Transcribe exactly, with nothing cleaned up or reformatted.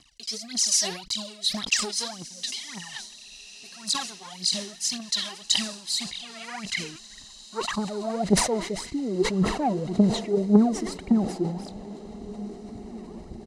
it is necessary to use much reserve and care, because otherwise you would seem to have a tone of superiority, which would allow the self-esteem and trade against your wisest counsels.